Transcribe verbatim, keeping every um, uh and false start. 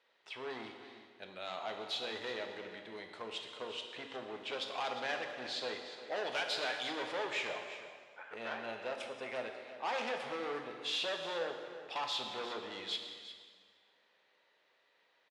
three, and uh, I would say, hey, I'm going to be doing Coast to Coast, people would just automatically say, oh, that's that U F O show. And uh, that's what they got it. I have heard several possibilities